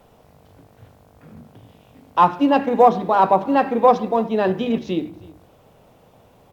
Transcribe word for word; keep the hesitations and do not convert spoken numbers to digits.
Αυτήν ακριβώς, λοιπόν, από αυτήν ακριβώς λοιπόν την αντίληψη